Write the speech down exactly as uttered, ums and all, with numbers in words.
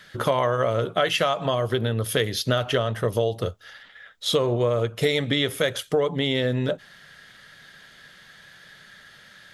car. Uh, I shot Marvin in the face, not John Travolta. So uh, K and B Effects brought me in.